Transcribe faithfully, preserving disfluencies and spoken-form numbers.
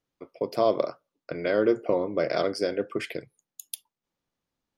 Poltava, a narrative poem by Alexander Pushkin.